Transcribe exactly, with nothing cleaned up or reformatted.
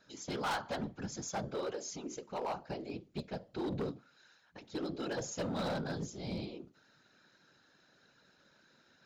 de, sei lá, até no processador, assim, você coloca ali, pica tudo, aquilo dura semanas e...